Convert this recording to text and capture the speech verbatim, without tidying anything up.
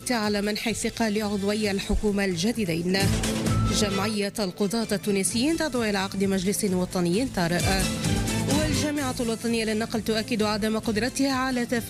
على منح الثقة لعضوي الحكومة الجديدين. جمعية القضاة التونسيين تدعو إلى عقد مجلس وطني طارئ. والجامعة الوطنية للنقل تؤكد عدم قدرتها على تفعيل